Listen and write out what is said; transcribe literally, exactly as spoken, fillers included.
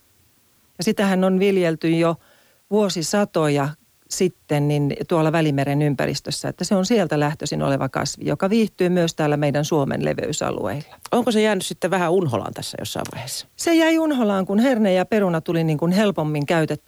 Ja sitähän on viljelty jo vuosisatoja sitten niin tuolla Välimeren ympäristössä, että se on sieltä lähtöisin oleva kasvi, joka viihtyy myös täällä meidän Suomen leveysalueilla. Onko se jäänyt sitten vähän unholaan tässä jossain vaiheessa? Se jäi unholaan, kun herne ja peruna tuli niin kuin helpommin käytettyä